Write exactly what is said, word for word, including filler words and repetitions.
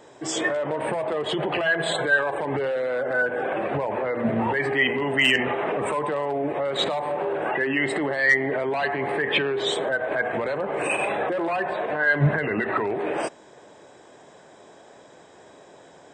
Uh, Manfrotto Superclamps, they are from the, uh, well, um, basically movie and photo uh, stuff. They used to hang uh, lighting fixtures at, at whatever. They're light um, and they look cool.